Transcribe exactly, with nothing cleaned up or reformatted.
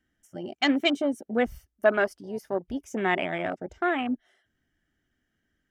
And the finches with the most useful beaks in that area over time